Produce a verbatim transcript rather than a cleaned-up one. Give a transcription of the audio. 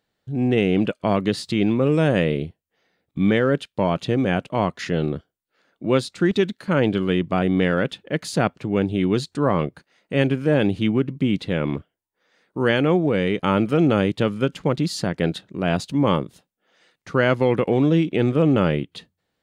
named Augustine Millet. Merritt bought him at auction. Was treated kindly by Merritt except when he was drunk, and then he would beat him. Ran away on the night of the twenty-second last month. Traveled only in the night.